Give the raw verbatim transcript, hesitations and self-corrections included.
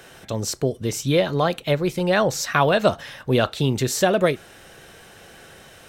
on sport this year, like everything else. However, we are keen to celebrate